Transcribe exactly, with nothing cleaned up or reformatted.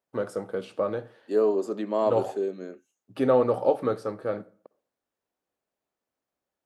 Aufmerksamkeitsspanne Jo, so die noch Marvel-Filme. genau, noch Aufmerksamkeit